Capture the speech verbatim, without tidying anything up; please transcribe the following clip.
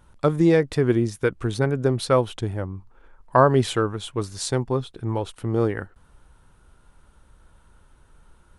Of the activities that presented themselves to him, army service was the simplest and most familiar.